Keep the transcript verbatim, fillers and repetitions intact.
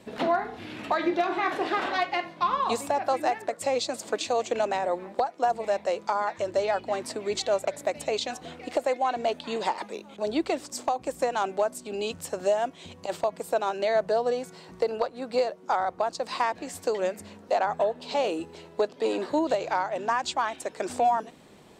Or, or you don't have to highlight at all. You set those expectations for children no matter what level that they are, and they are going to reach those expectations because they want to make you happy. When you can focus in on what's unique to them and focus in on their abilities, then what you get are a bunch of happy students that are okay with being who they are and not trying to conform.